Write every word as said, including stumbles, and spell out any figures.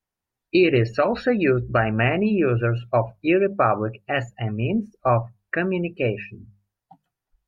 It is also used by many users of eRepublik as a means of communication.